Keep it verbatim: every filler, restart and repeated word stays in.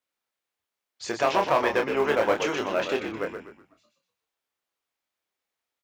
Cet argent permet d'améliorer la voiture et d'en acheter de nouvelles.